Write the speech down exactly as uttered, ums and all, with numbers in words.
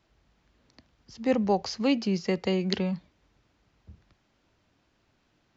sberbox выйди из этой игры